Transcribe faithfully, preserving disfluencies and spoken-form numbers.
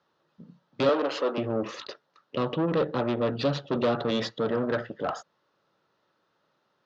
Biografo di Hooft, l'autore aveva già studiato gli storiografi classici.